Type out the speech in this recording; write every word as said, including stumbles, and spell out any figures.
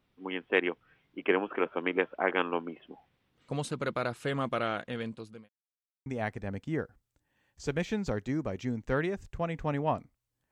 muy en serio y queremos que las familias hagan lo mismo. ¿Cómo se prepara FEMA para eventos de the academic year? Submissions are due by June thirtieth, twenty twenty-one.